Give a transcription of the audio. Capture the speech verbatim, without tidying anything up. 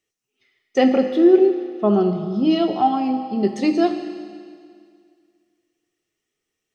Temperatueren fan in heel ein yn de tritich